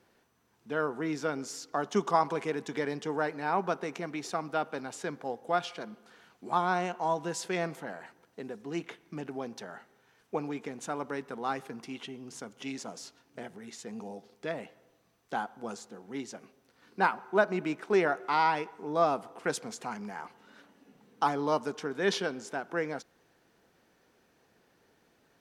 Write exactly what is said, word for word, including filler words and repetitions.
Their reasons are too complicated to get into right now, but they can be summed up in a simple question. Why all this fanfare in the bleak midwinter when we can celebrate the life and teachings of Jesus every single day? That was the reason. Now, let me be clear. I love Christmas time now. I love the traditions that bring us